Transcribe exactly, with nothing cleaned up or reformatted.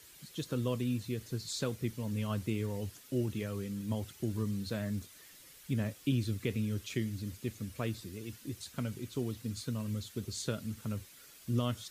it's just a lot easier to sell people on the idea of audio in multiple rooms and, you know, ease of getting your tunes into different places. It, it's kind of, it's always been synonymous with a certain kind of lifestyle